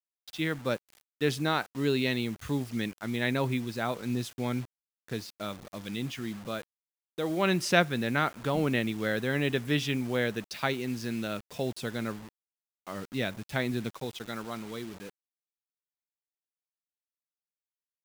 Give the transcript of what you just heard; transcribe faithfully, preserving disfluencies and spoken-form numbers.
year, but there's not really any improvement. I mean, I know he was out in this one because of, of an injury, but they're one and seven. They're not going anywhere. They're in a division where the Titans and the Colts are gonna, or yeah, the Titans and the Colts are gonna run away with it.